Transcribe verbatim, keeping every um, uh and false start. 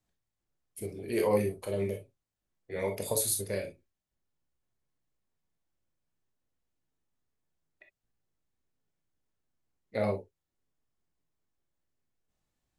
في ال إيه آي والكلام ده، يعني هو التخصص بتاعي. اه.